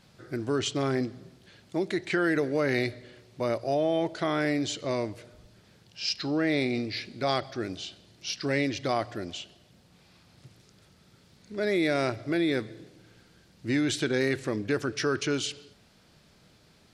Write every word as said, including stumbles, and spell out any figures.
In verse nine, don't get carried away by all kinds of strange doctrines. Strange doctrines. Many, uh, many uh, views today from different churches